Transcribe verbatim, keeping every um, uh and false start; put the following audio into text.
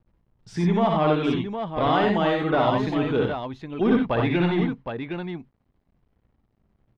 cinema ഹാളുകളിൽ പ്രായമായവരുടെ ആവശ്യങ്ങൾക്ക് ഒരു പരിഗണനയും പരിഗണനയും